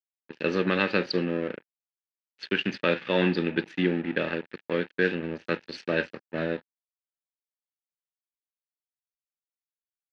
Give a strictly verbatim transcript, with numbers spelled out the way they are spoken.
Also, man hat halt so 'ne zwischen zwei Frauen so 'ne Beziehung, die da halt verfolgt wird und das ist halt so Slice of Life.